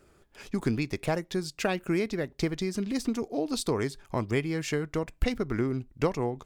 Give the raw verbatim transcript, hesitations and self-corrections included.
You can meet the characters, try creative activities, and listen to all the stories on radioshow dot paper balloon dot org